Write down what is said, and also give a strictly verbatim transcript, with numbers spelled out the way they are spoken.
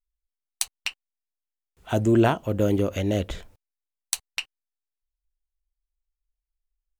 Adhula odonjo e net